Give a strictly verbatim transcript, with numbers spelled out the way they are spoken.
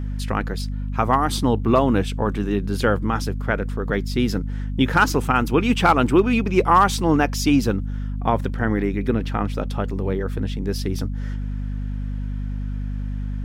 strikers. Have Arsenal blown it, or do they deserve massive credit for a great season? Newcastle fans, will you challenge? Will you be the Arsenal next season of the Premier League? You're going to challenge that title the way you're finishing this season.